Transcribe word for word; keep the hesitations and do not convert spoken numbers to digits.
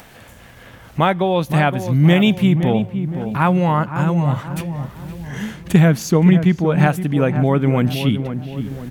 My goal is to have as many people I want, I want, to have so many people it has to be like more than one sheet.